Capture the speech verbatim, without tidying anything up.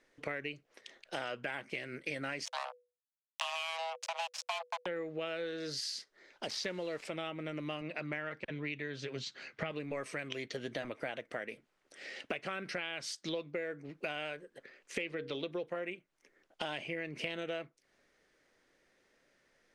Party uh, back in, in Iceland. There was a similar phenomenon among American readers. It was probably more friendly to the Democratic Party. By contrast, Lögberg uh, favored the Liberal Party uh, here in Canada.